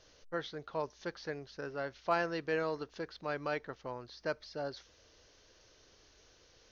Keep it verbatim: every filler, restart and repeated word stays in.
Person called Fixing says, I've finally been able to fix my microphone. Step says